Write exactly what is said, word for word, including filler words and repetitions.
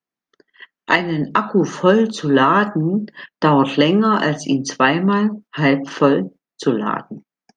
Einen Akku voll zu laden dauert länger als ihn zweimal halb voll zu laden.